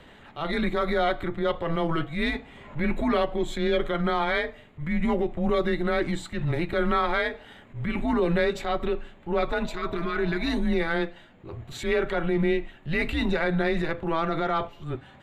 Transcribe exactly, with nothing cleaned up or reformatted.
आगे लिखा गया है कृपया पन्ना उलटिए। बिल्कुल आपको शेयर करना है, वीडियो को पूरा देखना है, स्किप नहीं करना है। बिल्कुल नए छात्र पुरातन छात्र हमारे लगे हुए हैं शेयर करने में, लेकिन जो है नए जो है पुरान अगर आप